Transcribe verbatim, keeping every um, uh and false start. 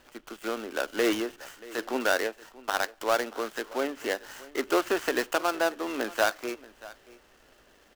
Constitución y las leyes secundarias para actuar en consecuencia. Entonces se le está mandando un mensaje